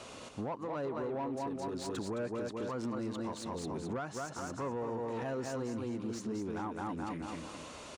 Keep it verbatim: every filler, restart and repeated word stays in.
What the labourer wanted was to work as pleasantly as possible, with rest and above all, carelessly and heedlessly without thinking.